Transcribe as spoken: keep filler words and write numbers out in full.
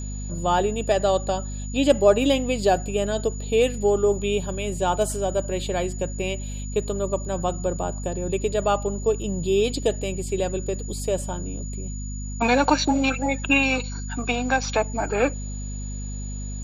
वाल ही नहीं पैदा होता। ये जब बॉडी लैंग्वेज जाती है ना तो फिर वो लोग भी हमें ज्यादा से ज्यादा प्रेशराइज करते हैं कि तुम लोग अपना वक्त बर्बाद कर रहे हो, लेकिन जब आप उनको इंगेज करते हैं किसी लेवल पे तो उससे आसानी होती है। मेरा क्वेश्चन ये है कि बीइंग अ स्टेप मदर